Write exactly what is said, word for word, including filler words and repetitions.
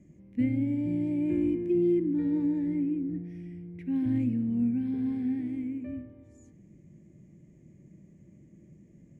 Baby mine, dry your eyes.